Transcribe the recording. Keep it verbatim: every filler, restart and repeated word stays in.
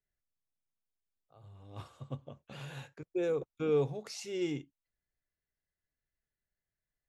아, 근데 그 혹시